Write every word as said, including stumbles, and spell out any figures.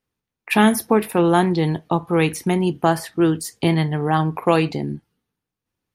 Transport for London operates many bus routes in and around Croydon.